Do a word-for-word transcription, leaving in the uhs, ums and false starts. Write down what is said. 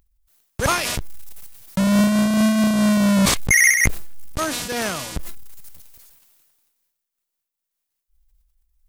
Right. First down.